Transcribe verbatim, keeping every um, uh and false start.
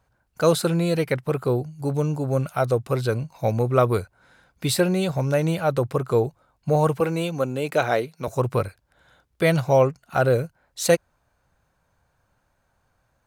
गावसोरनि रेकेटफोरखौ गुबुन गुबुन आदबफोरजों हमोब्लाबो, बिसोरनि हमनायनि आदबफोरखौ महरफोरनि मोन्नै गाहाय नखरफोर - पेनह'ल्ड आरो शेक